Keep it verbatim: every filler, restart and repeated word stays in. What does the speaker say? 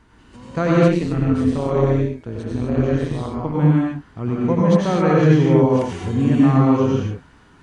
Ta istina ne stoji, to jest ne leži svakome, ali kome šta leži u oči, da nije naložen.